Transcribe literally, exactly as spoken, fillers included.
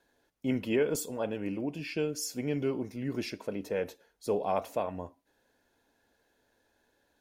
Ihm gehe es um eine melodische, swingende und lyrische Qualität, so Art Farmer.